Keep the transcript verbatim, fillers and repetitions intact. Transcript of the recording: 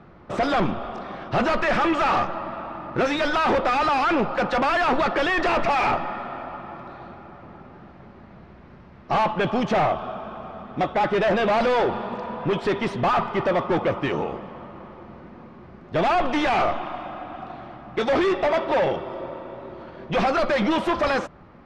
वसल्लम हजरत हमजा रजी अल्लाह ताला अन्हु का चबाया हुआ कलेजा था। आपने पूछा, मक्का के रहने वालों, मुझसे किस बात की तवक्को करते हो? जवाब दिया कि वही तवक्को जो हजरत यूसुफ अलैहि